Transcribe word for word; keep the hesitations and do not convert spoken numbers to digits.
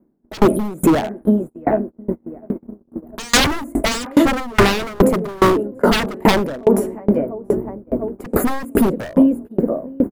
and easier, easier, and easier. I was actually learning to be codependent, codependent, to please people, please people.